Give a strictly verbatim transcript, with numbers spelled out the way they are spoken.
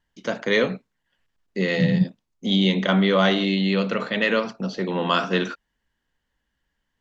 creo. Eh, y en cambio hay otros géneros, no sé, como más del